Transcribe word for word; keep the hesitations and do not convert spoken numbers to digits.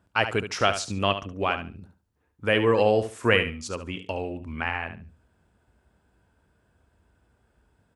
I could trust not one. They were all friends of the old man.